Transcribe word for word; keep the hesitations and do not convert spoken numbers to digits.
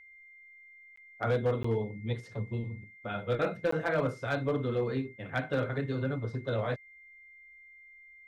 حاجات برضو مكسيكان فود، جربت كذا حاجه، بس ساعات برضو لو ايه يعني، حتى لو الحاجات دي قدامك، بس انت لو عايز